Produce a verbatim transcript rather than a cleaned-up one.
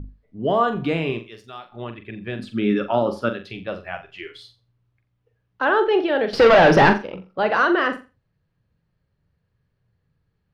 One game is not going to convince me that all of a sudden a team doesn't have the juice. I don't think you understood what I was asking. Like, I'm asking.